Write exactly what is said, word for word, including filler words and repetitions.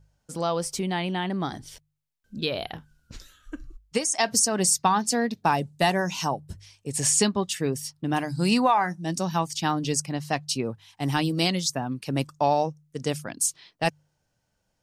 as low as two ninety-nine a month. Yeah. This episode is sponsored by BetterHelp. It's a simple truth. No matter who you are, mental health challenges can affect you, and how you manage them can make all the difference. That's